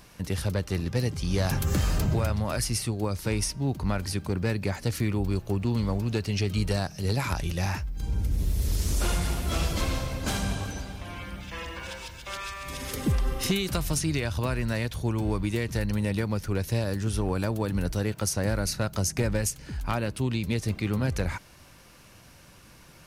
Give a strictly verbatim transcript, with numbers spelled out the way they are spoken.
انتخابات البلدية. ومؤسس فيسبوك مارك زوكربيرغ يحتفل بقدوم مولودة جديدة للعائلة. في تفاصيل أخبارنا يدخل وبداية من اليوم الثلاثاء الجزء الأول من طريق السيارة صفاقس كابس على طول مئة كيلومتر